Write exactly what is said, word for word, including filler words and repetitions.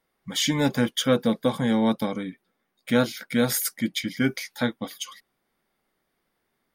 Машинаа тавьчихаад одоохон яваад оръё. Гял гялс гэж хэлээд л таг болчихвол.